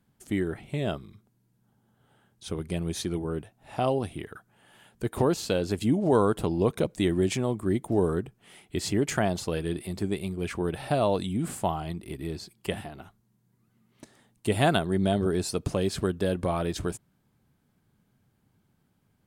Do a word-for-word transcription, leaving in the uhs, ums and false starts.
fear him. So again, we see the word hell here. The Course says if you were to look up the original Greek word, it's here translated into the English word hell, you find it is Gehenna. Gehenna, remember, is the place where dead bodies were